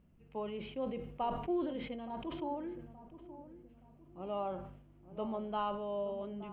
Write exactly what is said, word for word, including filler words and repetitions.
Polizio di papudri se non ha tu sul. Allora domandavo